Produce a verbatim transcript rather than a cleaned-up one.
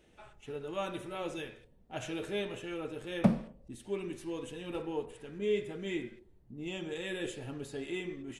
של הדבר הנפלא הזה. אשריכם, אשר יולדתכם, תזכו למצוות, שנים רבות, שתמיד תמיד נהיה מאלה שהמסייעים